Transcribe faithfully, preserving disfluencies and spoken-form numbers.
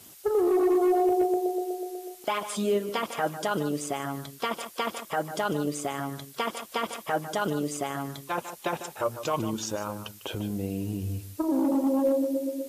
That's you, that's how dumb you sound. That's, that's how dumb you sound. That's, that's how dumb you sound. That's, that's how dumb you sound to me.